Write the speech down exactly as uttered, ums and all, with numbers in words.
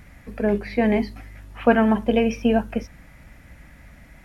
Sus producciones fueron más televisivas que cine.